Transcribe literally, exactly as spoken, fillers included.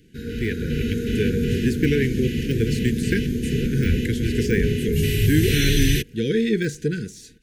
Peder, att eh, vi spelar in på ett alldeles nytt sätt här, kanske vi ska säga först. Du är i... Jag är i Västernäs.